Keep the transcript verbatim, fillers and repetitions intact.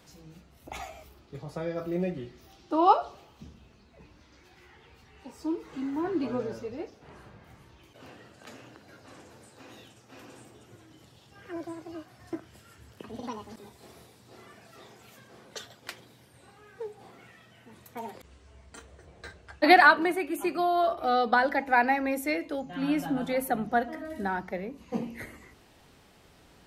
সঁচাকে কাটলি নেকি তো কচোন ইমান দিব গৈছে ৰে अगर आप में से किसी को बाल कटवाना है में से तो प्लीज मुझे संपर्क ना करें।